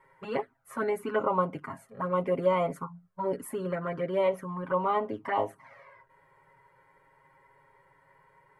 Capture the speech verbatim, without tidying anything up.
Bien, son estilos románticas. La mayoría de ellas son muy, sí, la mayoría de ellas son muy románticas.